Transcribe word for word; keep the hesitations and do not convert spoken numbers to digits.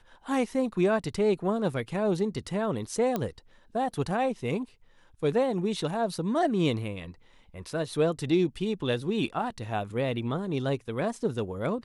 I think we ought to take one of our cows into town and sell it. That's what I think. For then we shall have some money in hand, and such well-to-do people as we ought to have ready money like the rest of the world.